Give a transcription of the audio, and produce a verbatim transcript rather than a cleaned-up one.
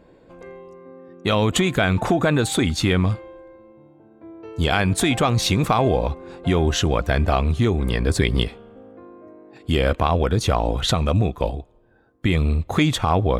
要追赶枯干的碎秸吗？你按罪状刑罚我，又使我担当幼年的罪孽，也把我的脚上了木狗，并窥察我